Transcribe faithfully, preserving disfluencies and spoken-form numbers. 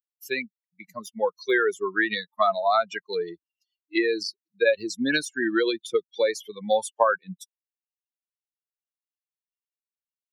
think becomes more clear as we're reading it chronologically is that his ministry really took place for the most part in